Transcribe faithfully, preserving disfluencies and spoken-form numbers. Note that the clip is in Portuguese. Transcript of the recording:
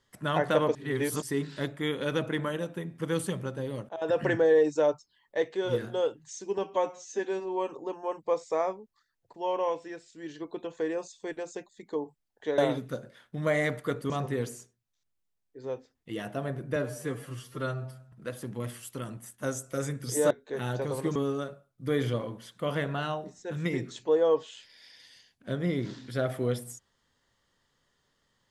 Não, que Há estava, capaz disso. sim, é que a da primeira tem, perdeu sempre até agora. Ah, da primeira, exato. É que Yeah. na de segunda para a terceira do ano, lembro-me ano passado que o Lourosa ia subir, jogou contra o Feirense, foi nessa que ficou. Que Aí já tá, uma época tu passou. manter-se. Exato. Yeah, também deve ser frustrante, deve ser bem frustrante. Estás, estás interessado, Yeah, que ah, já estava na. conseguiu dois jogos, correm mal, Isso é fedido amigo, dos playoffs. amigo, já foste.